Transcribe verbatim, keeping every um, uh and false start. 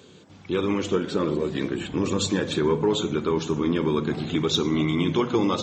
Я думаю, что, Александр Владимирович, нужно снять все вопросы для того, чтобы не было каких-либо сомнений не только у нас,